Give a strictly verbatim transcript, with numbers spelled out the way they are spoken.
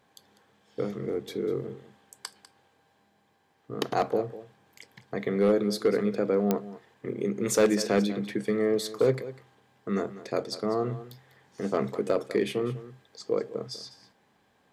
So if I go to uh, Apple, I can go ahead and just go to any tab I want. Inside these tabs you can two fingers click, and that tab is gone. And if I'm quit the application, just go like this.